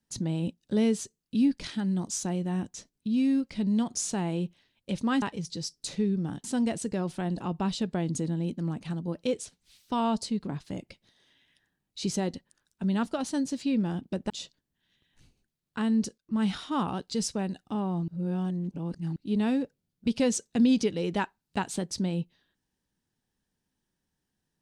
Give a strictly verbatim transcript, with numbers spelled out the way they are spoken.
to me, Liz, you cannot say that. You cannot say, if my that is just too much. Son gets a girlfriend, I'll bash her brains in and eat them like Hannibal. It's far too graphic. She said, I mean, I've got a sense of humour, but that... And my heart just went, oh, run, Lord, no. You know, because immediately that, that said to me,